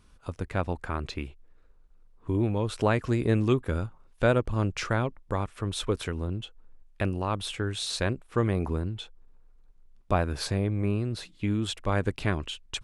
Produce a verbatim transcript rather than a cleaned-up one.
of the Cavalcanti, who, most likely in Lucca, fed upon trout brought from Switzerland and lobsters sent from England, by the same means used by the Count to